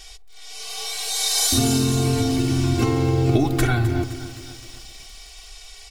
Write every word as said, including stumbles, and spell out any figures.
Утро